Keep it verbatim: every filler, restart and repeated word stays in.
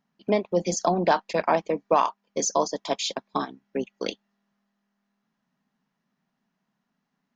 Treatment with his own Doctor Arthur Brock is also touched upon briefly.